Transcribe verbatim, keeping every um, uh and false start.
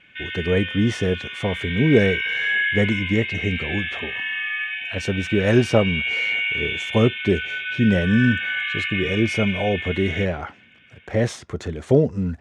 The Great Reset, for at finde ud af, hvad det i virkeligheden går ud på. Altså, vi skal jo alle sammen øh, frygte hinanden, så skal vi alle sammen over på det her pas på telefonen,